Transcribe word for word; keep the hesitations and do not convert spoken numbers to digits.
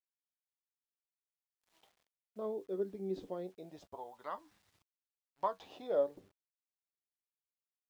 Now everything is fine in this program, but here